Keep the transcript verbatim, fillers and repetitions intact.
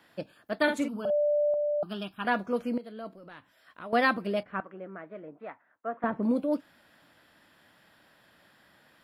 不当这个我个来看他不 close 里面的老婆吧啊我那不个来看不个来买这人家不啥什么都